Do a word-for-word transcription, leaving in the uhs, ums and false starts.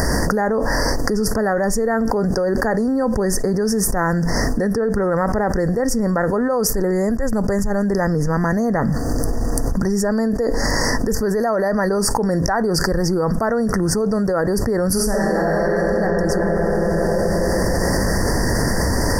Claro que sus palabras eran con todo el cariño, pues ellos están dentro del programa para aprender. Sin embargo, los televidentes no pensaron de la misma manera. Precisamente después de la ola de malos comentarios que recibió Amparo, incluso donde varios pidieron su salida de la actriz.